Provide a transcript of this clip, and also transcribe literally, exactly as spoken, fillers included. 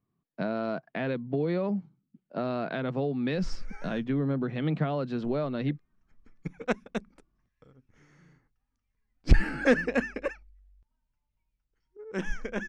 uh, Adebayo uh, out of Ole Miss. I do remember him in college as well. Now he.